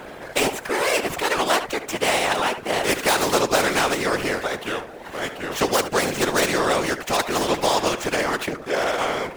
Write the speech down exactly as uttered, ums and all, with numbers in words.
It's great. It's kind of electric today. I like that. It's gotten a little better now that you're here. Thank you. Thank you. So what brings you to Radio Row? You're talking a little Volvo today, aren't you? Yeah,